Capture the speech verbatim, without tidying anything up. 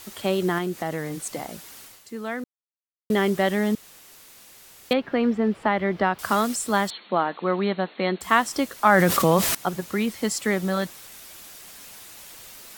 K nine Veterans Day. To learn K nine Veterans Day, claims insider dot com slash blog, where we have a fantastic article of the brief history of military